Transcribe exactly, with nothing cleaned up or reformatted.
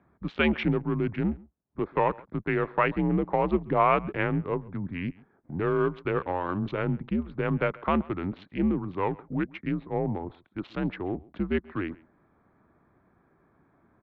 The sanction of religion, the thought that they are fighting in the cause of God and of duty, nerves their arms and gives them that confidence in the result which is almost essential to victory.